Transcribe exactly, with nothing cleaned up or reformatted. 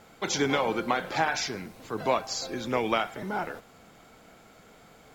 I want you to know that my passion for butts is no laughing matter.